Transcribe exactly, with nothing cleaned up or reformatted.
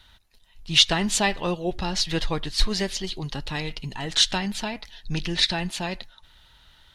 Die Steinzeit Europas wird heute zusätzlich unterteilt in Altsteinzeit, Mittelsteinzeit